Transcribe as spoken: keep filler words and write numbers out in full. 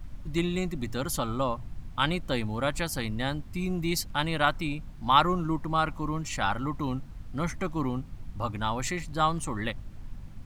दिल्लींत भितर सरलो आनी तैमुराच्या सैन्यान तीन दीस आनी राती मारून लुटमार करून शार लुटून, नश्ट करून भग्नावशेश जावन सोडले.